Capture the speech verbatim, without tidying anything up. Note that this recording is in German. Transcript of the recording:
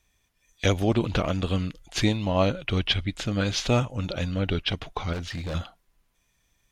Er wurde unter anderem zehnmal Deutscher Vizemeister und einmal Deutscher Pokalsieger.